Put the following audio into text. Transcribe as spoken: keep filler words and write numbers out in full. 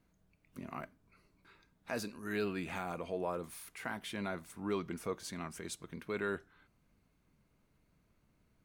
you know, I hasn't really had a whole lot of traction. I've really been focusing on Facebook and Twitter.